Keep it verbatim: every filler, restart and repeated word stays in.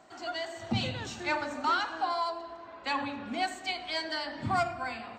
To this speech, it was my fault that we missed it in the program.